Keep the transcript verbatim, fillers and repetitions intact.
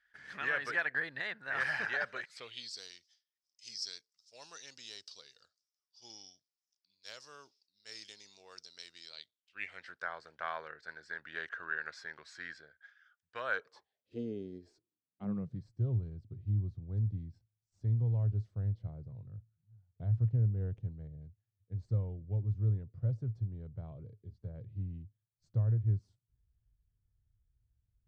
I yeah, know, he's but, got a great name, though. Yeah, yeah, but so he's a he's a former N B A player who never made any more than maybe like three hundred thousand dollars in his N B A career in a single season. But he's, I don't know if he still is, but he was Wendy's single largest franchise owner, African-American man. And so what was really impressive to me about it is that he started his